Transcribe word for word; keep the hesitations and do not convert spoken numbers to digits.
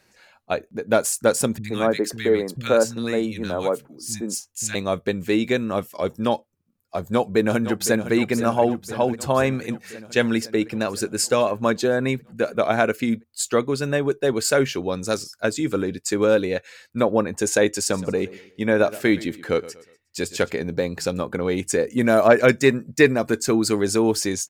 I, that's that's something I've, I've experienced personally. personally. You know, I've since saying I've been vegan, I've I've not I've not been one hundred percent vegan the whole whole time. In, generally speaking, that was at the start of my journey that, that I had a few struggles, and they were they were social ones, as as you've alluded to earlier. Not wanting to say to somebody, you know, that food you've cooked, just chuck it in the bin because I'm not going to eat it. You know, I, I didn't didn't have the tools or resources